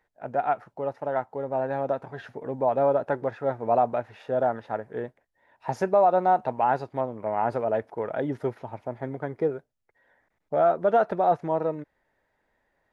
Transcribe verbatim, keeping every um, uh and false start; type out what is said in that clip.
ادقق في الكوره، اتفرج على الكوره، بعدها بدات اخش في اوروبا، بعدها بدات اكبر شويه فبلعب بقى في الشارع مش عارف ايه. حسيت بقى بعدها إن انا طب عايز اتمرن، طب عايز ابقى لعيب كوره. اي طفل حرفيا حلمه كان كده. فبدات بقى اتمرن.